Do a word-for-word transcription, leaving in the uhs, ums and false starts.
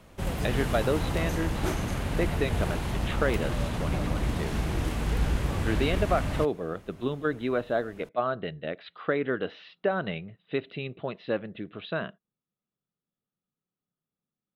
Measured by those standards, fixed income has betrayed us in twenty twenty-two. Through the end of October, the Bloomberg U S Aggregate Bond Index cratered a stunning fifteen point seven two percent.